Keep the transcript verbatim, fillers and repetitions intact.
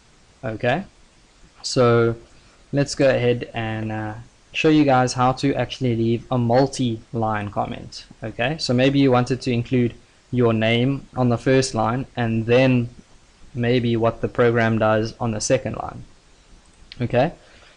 Okay, so let's go ahead and uh, show you guys how to actually leave a multi-line comment. Okay, so maybe you wanted to include your name on the first line and then maybe what the program does on the second line. Okay,